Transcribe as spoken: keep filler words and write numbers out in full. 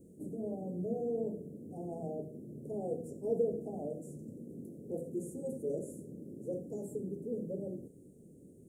There are more uh, parts, other parts of the surface that pass in between. There are